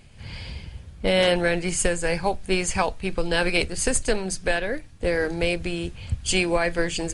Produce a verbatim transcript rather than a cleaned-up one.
And Randy says, I hope these help people navigate the systems better. There may be G U I versions